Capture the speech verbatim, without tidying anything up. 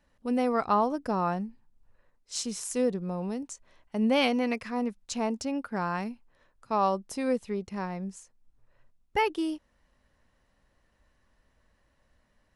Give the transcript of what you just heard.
When they were all gone, she stood a moment, and then, in a kind of chanting cry, called two or three times, "Peggy!"